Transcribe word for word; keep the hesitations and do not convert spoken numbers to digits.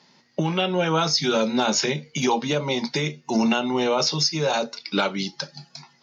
Una nueva ciudad nace y obviamente una nueva sociedad la habita.